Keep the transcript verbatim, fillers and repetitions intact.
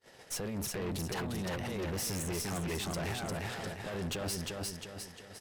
setting the stage and telling them, hey, this is the accommodations I have, that adjust, adjust, adjust, adjust.